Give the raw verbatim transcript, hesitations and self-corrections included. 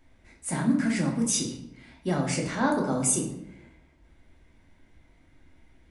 咱们可惹不起，要是他不高兴……